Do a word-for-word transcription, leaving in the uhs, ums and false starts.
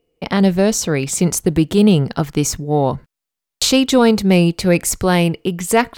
anniversary since the beginning of this war. She joined me to explain exactly